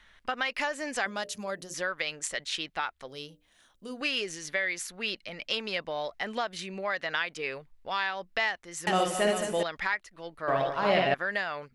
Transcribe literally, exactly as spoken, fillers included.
"But my cousins are much more deserving," said she thoughtfully. "Louise is very sweet and amiable and loves you more than I do, while Beth is the most sensible and practical girl I have ever known."